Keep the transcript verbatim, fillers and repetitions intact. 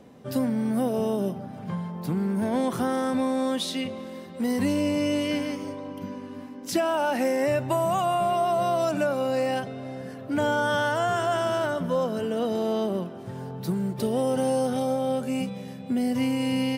तुम हो तुम हो खामोशी मेरी, चाहे बोलो या ना बोलो, तुम तो रहोगी मेरी।